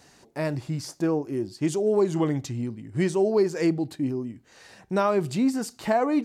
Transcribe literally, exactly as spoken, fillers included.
And he still is. He's always willing to heal you. He's always able to heal you. Now, if Jesus carried